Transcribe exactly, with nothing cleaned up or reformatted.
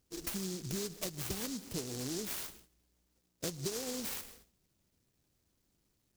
to give examples of those